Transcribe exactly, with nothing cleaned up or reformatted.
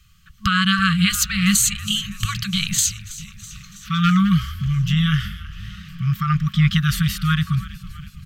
Para a S B S em português. Fala, Lu. Bom dia. Vamos falar um pouquinho aqui da sua história com